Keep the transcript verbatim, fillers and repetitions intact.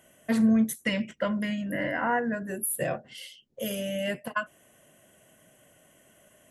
Faz muito tempo também, né? Ai, meu Deus do céu. É, tá.